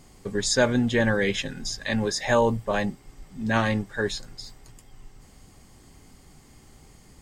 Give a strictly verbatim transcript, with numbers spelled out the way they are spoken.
over seven generations and was held by nine persons.